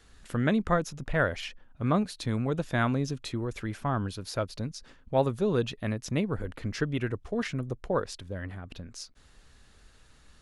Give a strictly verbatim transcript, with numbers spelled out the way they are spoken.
From many parts of the parish, amongst whom were the families of two or three farmers of substance, while the village and its neighborhood contributed a portion of the poorest of their inhabitants.